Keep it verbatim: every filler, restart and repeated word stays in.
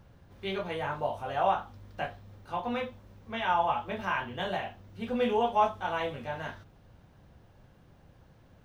พี่ก็พยายามบอกเขาแล้วอ่ะแต่เขาก็ไม่ไม่เอาอ่ะไม่ผ่านอยู่นั่นแหละพี่ก็ไม่รู้ว่าเพราะอะไรเหมือนกันอ่ะ